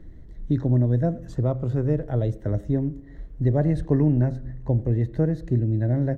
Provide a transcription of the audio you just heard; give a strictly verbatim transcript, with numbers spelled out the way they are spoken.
Y como novedad se va a proceder a la instalación de varias columnas con proyectores que iluminarán la